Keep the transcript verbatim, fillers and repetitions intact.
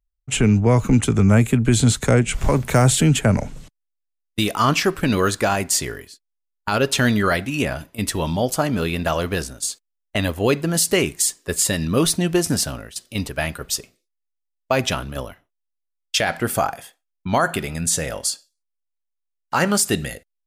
And welcome to the Naked Business Coach podcasting channel. The Entrepreneur's Guide series, how to turn your idea into a multi-million dollar business and avoid the mistakes that send most new business owners into bankruptcy. By John Miller. Chapter five, Marketing and Sales. I must admit,